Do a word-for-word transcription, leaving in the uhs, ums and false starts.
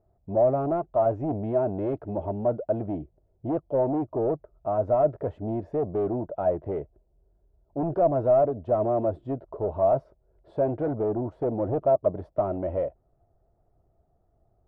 مولانا قاضی میاں نیک محمد علوی یہ قومی کوٹ آزاد کشمیر سے بیروٹ آئے تھے۔ ان کا مزار جامع مسجد کھوہاس سینٹرل بیروٹ سے ملحقہ قبرستان میں ہے۔